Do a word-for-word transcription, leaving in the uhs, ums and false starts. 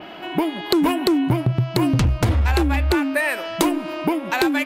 Boom, boom, boom, boom. Ela vai batendo. Boom, boom. Ela vai